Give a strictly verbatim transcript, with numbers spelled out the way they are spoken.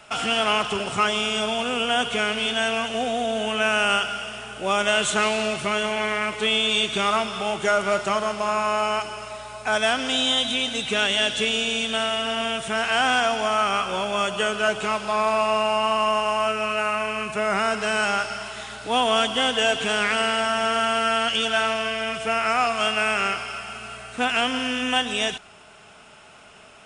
الآخرة خير لك من الأولى ولسوف يعطيك ربك فترضى ألم يجدك يتيما فآوى ووجدك ضالا فهدى ووجدك عائلا فأغنى فأما اليتيم